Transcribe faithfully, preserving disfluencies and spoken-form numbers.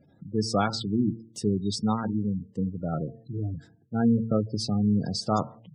this last week to just not even think about it. Yeah. Not even focus on it. I stopped